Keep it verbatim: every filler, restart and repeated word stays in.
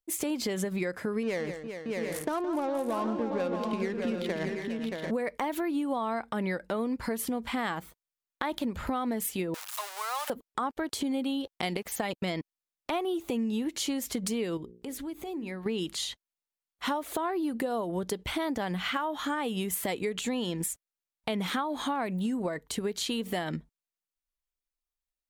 stages of your career, some well along the road to your future. Wherever you are on your own personal path, I can promise you a world of opportunity and excitement. Anything you choose to do is within your reach. How far you go will depend on how high you set your dreams and how hard you work to achieve them.